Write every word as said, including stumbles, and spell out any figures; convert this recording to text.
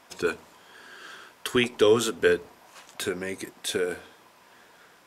to tweak those a bit to make it to